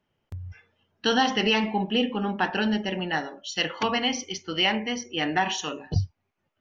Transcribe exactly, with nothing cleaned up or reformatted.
Todas debían cumplir con un patrón determinado: ser jóvenes, estudiantes y andar solas.